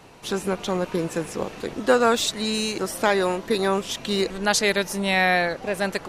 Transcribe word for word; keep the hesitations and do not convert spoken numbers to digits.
Przeznaczone pięćset złotych. Dorośli dostają pieniążki. W naszej rodzinie prezenty